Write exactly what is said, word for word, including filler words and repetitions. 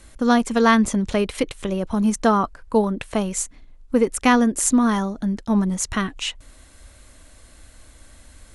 The light of a lantern played fitfully upon his dark, gaunt face, with its gallant smile and ominous patch.